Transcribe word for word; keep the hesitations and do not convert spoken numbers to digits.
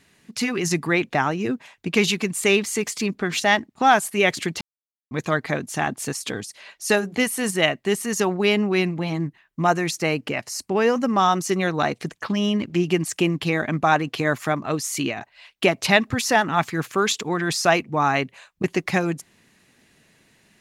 Two is a great value because you can save sixteen percent plus the extra ten with our code Sad Sisters. So this is it. This is a win-win-win Mother's Day gift. Spoil the moms in your life with clean vegan skincare and body care from Osea. Get ten percent off your first order site-wide with the code